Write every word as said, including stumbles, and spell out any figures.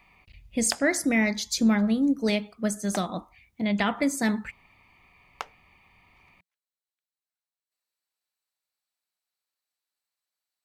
His first marriage to Marlene Glick was dissolved. An adopted son